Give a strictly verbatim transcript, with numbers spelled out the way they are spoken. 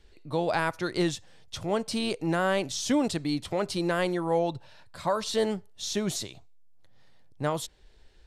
go after is twenty-nine, soon to be twenty-nine-year-old Carson Soucy. Now,